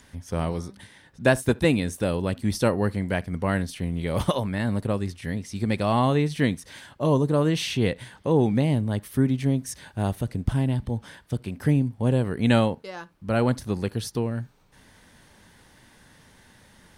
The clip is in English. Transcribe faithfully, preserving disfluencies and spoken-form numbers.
So I was, that's the thing is though, like you start working back in the bar industry and you go, oh man, look at all these drinks. You can make all these drinks. Oh, look at all this shit. Oh man, like fruity drinks, uh, fucking pineapple, fucking cream, whatever, you know? Yeah. But I went to the liquor store.